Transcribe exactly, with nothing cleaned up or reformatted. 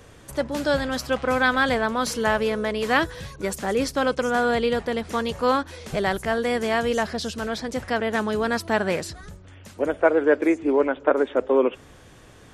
En este punto de nuestro programa le damos la bienvenida. Ya está listo al otro lado del hilo telefónico el alcalde de Ávila, Jesús Manuel Sánchez Cabrera. Muy buenas tardes. Buenas tardes, Beatriz, y buenas tardes a todos los